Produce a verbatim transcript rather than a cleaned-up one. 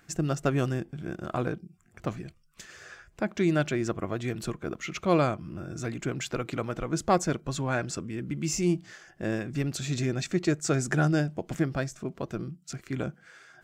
jestem nastawiony, ale kto wie. Tak czy inaczej zaprowadziłem córkę do przedszkola, zaliczyłem czterokilometrowy spacer, posłuchałem sobie B B C, wiem co się dzieje na świecie, co jest grane, bo powiem Państwu potem za chwilę.